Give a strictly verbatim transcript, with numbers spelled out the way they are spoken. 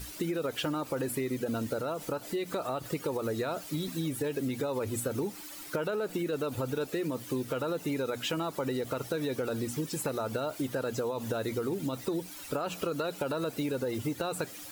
ತೀರ ರಕ್ಷಣಾ ಪಡೆ ಸೇರಿದ ನಂತರ ಪ್ರತ್ಯೇಕ ಆರ್ಥಿಕ ವಲಯ ಇಇಝೆಡ್ ನಿಗಾ ವಹಿಸಲು ಕಡಲ ತೀರದ ಭದ್ರತೆ ಮತ್ತು ಕಡಲ ತೀರ ರಕ್ಷಣಾ ಪಡೆಯ ಕರ್ತವ್ಯಗಳಲ್ಲಿ ಸೂಚಿಸಲಾದ ಇತರ ಜವಾಬ್ದಾರಿಗಳು ಮತ್ತು ರಾಷ್ಟ್ರದ ಕಡಲ ತೀರದ ಹಿತಾಸಕ್ತಿ